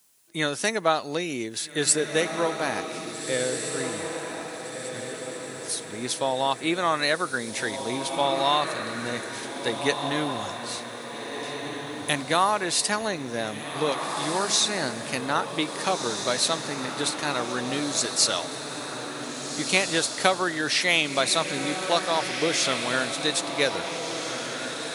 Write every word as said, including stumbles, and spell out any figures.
You know, the thing about leaves is that they grow back every year. Leaves fall off. Even on an evergreen tree, leaves fall off and then they, they get new ones. And God is telling them, look, your sin cannot be covered by something that just kind of renews itself. You can't just cover your shame by something you pluck off a bush somewhere and stitch together.